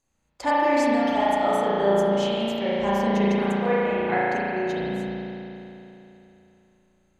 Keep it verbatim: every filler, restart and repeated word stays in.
Tucker's Millcats also builds machines for passenger transport in Arctic regions.